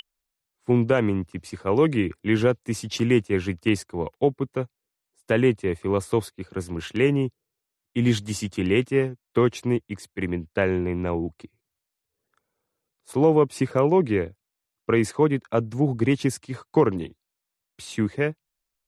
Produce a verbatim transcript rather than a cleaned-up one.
В фундаменте психологии лежат тысячелетия житейского опыта, столетия философских размышлений и лишь десятилетия точной экспериментальной науки. Слово «психология» происходит от двух греческих корней «псюхе»